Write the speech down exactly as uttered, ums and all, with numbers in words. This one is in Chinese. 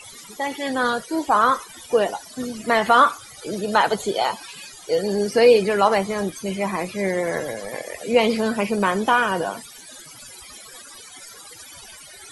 但是呢，租房贵了，买房你买不起，嗯，所以就是老百姓其实还是怨声还是蛮大的。